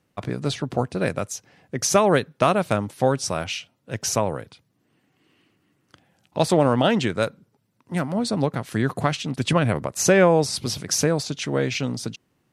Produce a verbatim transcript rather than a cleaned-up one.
copy of this report today. That's accelerate.fm forward slash accelerate. Also want to remind you that you know, I'm always on the lookout for your questions that you might have about sales, specific sales situations,